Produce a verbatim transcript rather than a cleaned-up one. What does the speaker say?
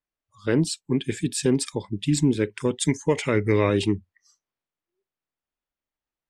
Transparenz und Effizienz auch in diesem Sektor zum Vorteil gereichen.